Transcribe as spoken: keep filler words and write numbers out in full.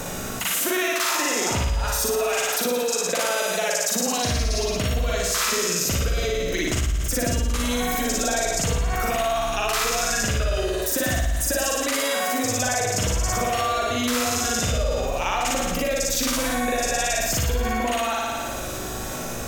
fifty. So I told her I got twenty-one questions, baby. Tell me if you like the car, I wanna know. T- tell me if you like the car, you wanna know. I'ma get you in that Aston Martin.